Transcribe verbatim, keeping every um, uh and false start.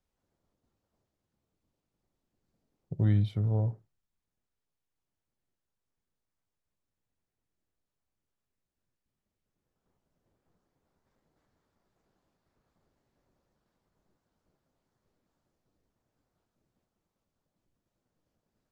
Oui, je vois.